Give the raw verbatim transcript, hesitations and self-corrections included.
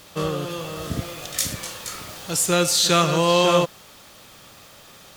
پس از شهادت